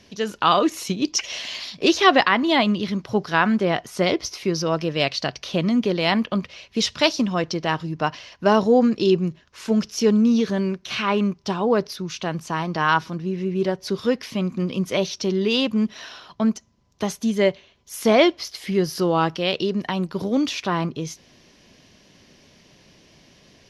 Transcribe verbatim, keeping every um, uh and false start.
wie das aussieht. Ich habe Anja in ihrem Programm der Selbstfürsorgewerkstatt kennengelernt und wir sprechen heute darüber, warum eben Funktionieren kein Dauerzustand sein darf und wie wir wieder zurückfinden ins echte Leben und dass diese Selbstfürsorge eben ein Grundstein ist